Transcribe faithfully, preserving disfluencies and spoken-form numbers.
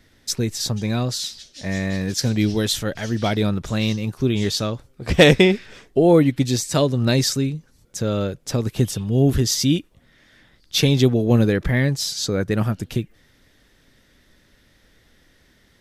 escalate to something else, and it's going to be worse for everybody on the plane, including yourself. Okay. Or you could just tell them nicely to tell the kid to move his seat, change it with one of their parents so that they don't have to kick